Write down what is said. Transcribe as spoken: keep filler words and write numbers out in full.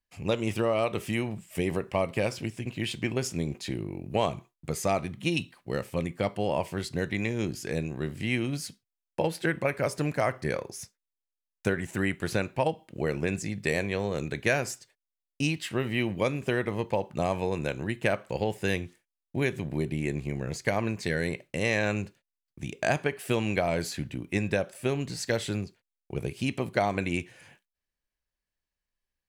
Let me throw out a few favorite podcasts we think you should be listening to. One, Besotted Geek, where a funny couple offers nerdy news and reviews bolstered by custom cocktails. thirty-three percent Pulp, where Lindsay, Daniel, and a guest each review one-third of a pulp novel and then recap the whole thing with witty and humorous commentary. And the Epic Film Guys, who do in-depth film discussions with a heap of comedy.